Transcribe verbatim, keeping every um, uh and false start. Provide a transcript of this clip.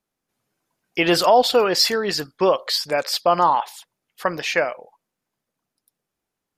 It is also a series of books that spun off from the show.